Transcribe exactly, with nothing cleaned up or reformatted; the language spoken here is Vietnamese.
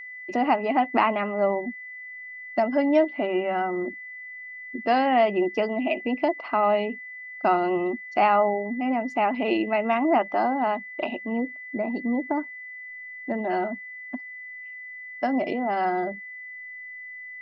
Tớ tham gia hết ba năm luôn. Năm thứ nhất thì uh, tớ dừng chân hẹn khuyến khích thôi, còn sau mấy năm sau thì may mắn là tớ uh, đạt hạng nhất đạt hạng nhất đó, nên là tớ nghĩ là